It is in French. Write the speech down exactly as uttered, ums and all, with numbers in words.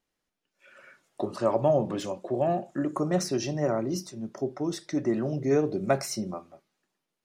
Contrairement aux besoins courants, le commerce généraliste ne propose que des longueurs de maximum.